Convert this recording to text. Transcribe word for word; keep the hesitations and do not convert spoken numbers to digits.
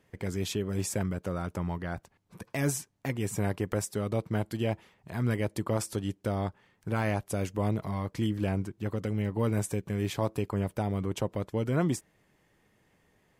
kezésével is szembe találta magát. Ez egészen elképesztő adat, mert ugye emlegettük azt, hogy itt a rájátszásban a Cleveland gyakorlatilag még a Golden State-nél is hatékonyabb támadó csapat volt, de nem biztos,